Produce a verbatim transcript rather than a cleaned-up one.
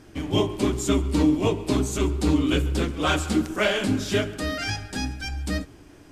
Whoop-woot-suku, whoop-woot-suku, lift a glass to friendship.